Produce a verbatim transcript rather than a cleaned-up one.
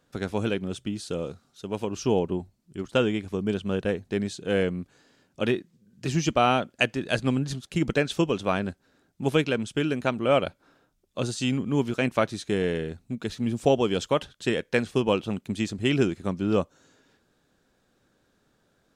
For jeg får heller ikke noget at spise, så, så hvorfor er du sur over, du jo stadigvæk ikke har fået middagsmad i dag, Dennis? Øhm, og det, det synes jeg bare, at det, altså når man ligesom kigger på dansk fodboldsvejene, hvorfor ikke lade dem spille den kamp lørdag? Og så sige, nu, nu er vi rent faktisk, øh, nu kan, forbereder vi os godt til, at dansk fodbold, sådan, kan man sige, som helhed kan komme videre.